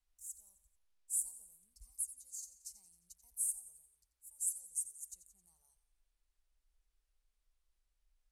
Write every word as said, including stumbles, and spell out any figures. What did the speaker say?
Stop Sutherland. Passengers should change at Sutherland for services to Cronulla.